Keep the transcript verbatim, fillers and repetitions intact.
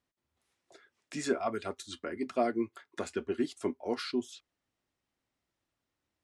Diese Arbeit hat dazu beigetragen, dass der Bericht vom Ausschuss